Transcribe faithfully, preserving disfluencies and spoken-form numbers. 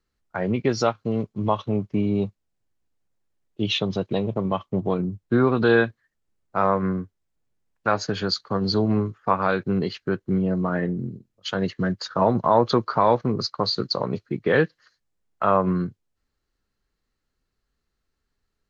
einige Sachen machen, die, die ich schon seit längerem machen wollen würde. Ähm, Klassisches Konsumverhalten. Ich würde mir mein, wahrscheinlich mein Traumauto kaufen. Das kostet jetzt auch nicht viel Geld. Ähm,